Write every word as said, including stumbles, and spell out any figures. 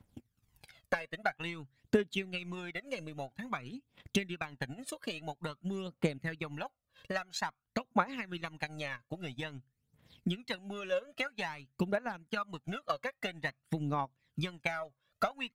Tại tỉnh Bạc Liêu, từ chiều ngày mười đến ngày mười một tháng bảy, trên địa bàn tỉnh xuất hiện một đợt mưa kèm theo dông lốc, làm sập tốc mái hai mươi lăm căn nhà của người dân. Những trận mưa lớn kéo dài cũng đã làm cho mực nước ở các kênh rạch vùng ngọt dâng cao, có nguy